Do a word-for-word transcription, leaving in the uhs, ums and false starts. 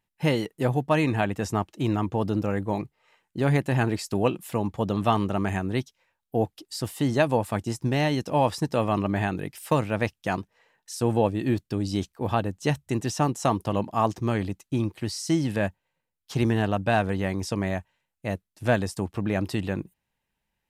Hej, jag hoppar in här lite snabbt innan podden drar igång. Jag heter Henrik Ståhl från podden Vandra med Henrik och Sofia var faktiskt med i ett avsnitt av Vandra med Henrik förra veckan. Så var vi ute och gick och hade ett jätteintressant samtal om allt möjligt inklusive kriminella bävergäng som är ett väldigt stort problem tydligen